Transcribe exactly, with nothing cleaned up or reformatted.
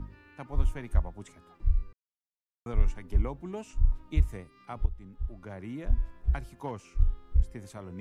τα ποδοσφαιρικά παπούτσια του. Ο Θεόδωρος Αγγελόπουλος ήρθε από την Ουγγαρία, αρχικώς στη Θεσσαλονίκη.